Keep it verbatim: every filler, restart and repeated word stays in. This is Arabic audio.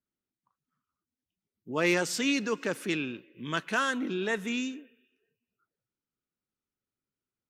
ويصيدك في المكان الذي